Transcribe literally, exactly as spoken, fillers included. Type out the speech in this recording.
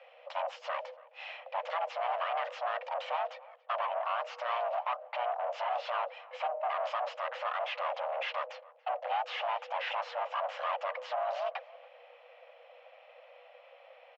Grenzzeit. Der traditionelle Weihnachtsmarkt entfällt, aber in Ortsteilen wie Ocken und Sölchau finden am Samstag Veranstaltungen statt. In Breetsch lädt der Schlosshof am Freitag zu Musik